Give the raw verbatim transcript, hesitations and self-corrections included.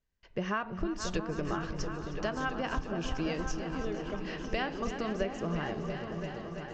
Wir haben Kunststücke gemacht. Dann haben wir Affen gespielt. Bernd musste um sechs Uhr heim.